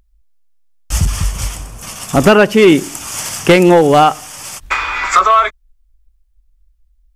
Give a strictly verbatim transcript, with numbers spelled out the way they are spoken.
新しい剣豪は